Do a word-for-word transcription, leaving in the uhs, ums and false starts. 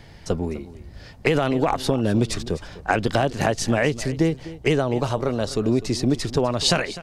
sabwi ciidan uga cabsoonaa ma jirto Cabdi Qaadir Xaaji Ismaaciil Tirde ciidan uga habrana soo dhaweyntiisa ma jirto waana sharci